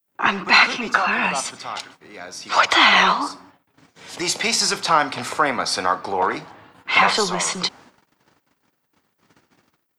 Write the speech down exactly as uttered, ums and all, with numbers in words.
I'm back in class. What the hell? These pieces of time can frame us in our glory. I have to listen to